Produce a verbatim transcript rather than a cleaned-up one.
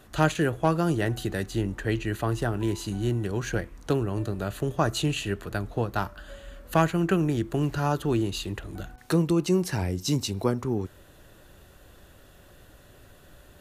它是花岗岩体的近垂直方向裂隙因流水、冻融等的风化侵蚀不断扩大，发生正力崩塌作印形成的。更多精彩，敬请关注。